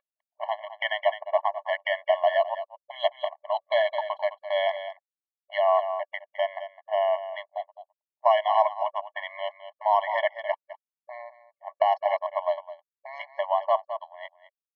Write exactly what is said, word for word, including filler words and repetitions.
vähän kenenkään tahansa kentällä ja yllättävän nopea kokoisekseen. Ja sitten niin paina alkuun otti niin myös maaliherkkä. Hän päästävät osalla sitten vaan tapahtuu, niin